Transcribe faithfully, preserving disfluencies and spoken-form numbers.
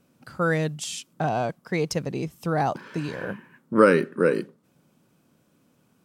encourage uh, creativity throughout the year. Right, right.